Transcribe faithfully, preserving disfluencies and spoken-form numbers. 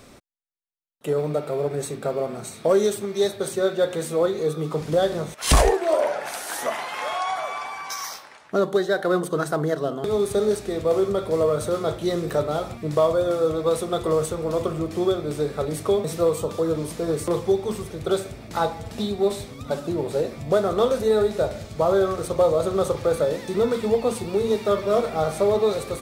¿Qué onda, cabrones y cabronas? Hoy es un día especial ya que es hoy es mi cumpleaños. Bueno, pues ya acabemos con esta mierda, ¿no? Quiero decirles que va a haber una colaboración aquí en mi canal. Va a haber, va a ser una colaboración con otro youtuber desde Jalisco. Necesito su apoyo de ustedes. Los pocos suscriptores activos, activos, ¿eh? Bueno, no les diré ahorita. Va a haber un, va a ser una sorpresa, ¿eh? Si no me equivoco, si muy tardar, a sábado estas